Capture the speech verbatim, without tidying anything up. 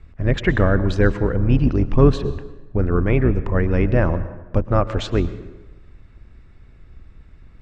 An extra guard was therefore immediately posted when the remainder of the party lay down, but not for sleep.